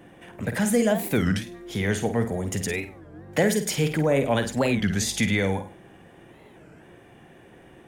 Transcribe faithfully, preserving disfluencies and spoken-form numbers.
And because they love food, here's what we're going to do. There's a takeaway on its way to the studio.